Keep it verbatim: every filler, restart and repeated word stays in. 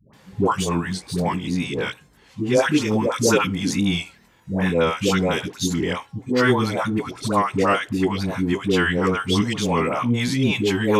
personal reasons to want Eazy-E dead. He's actually the one that set up Eazy-E and uh, Suge Knight at the studio. Dre wasn't happy with his contract, he wasn't happy with Jerry Heller, so he just wanted out. Eazy-E and Jerry Heller